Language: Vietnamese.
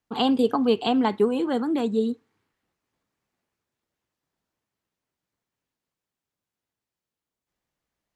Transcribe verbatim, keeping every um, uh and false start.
Em thì công việc em là chủ yếu về vấn đề gì?